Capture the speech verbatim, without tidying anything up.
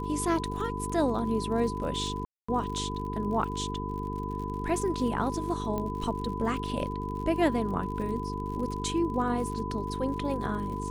He sat quite still on his rosebush, watched and watched. Presently out of the hole popped a black head, bigger than Whitebird's, with two wise little twinkling eyes.